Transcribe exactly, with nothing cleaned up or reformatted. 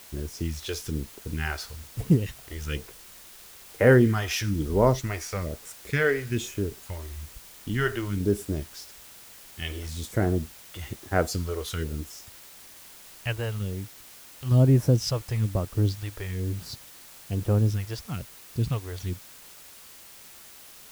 He's just an, an asshole. Yeah. He's like, carry my shoes, wash my socks, carry this shit for me. You're doing this next. And he's just trying to get, have some little servants. And then, like, Lottie said something about grizzly bears. And Tony's like, there's not, there's no grizzly.